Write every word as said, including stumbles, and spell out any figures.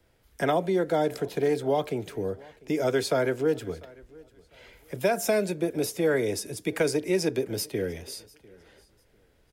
And I'll be your guide for today's walking tour, The Other Side of Ridgewood. If that sounds a bit mysterious, it's because it is a bit mysterious.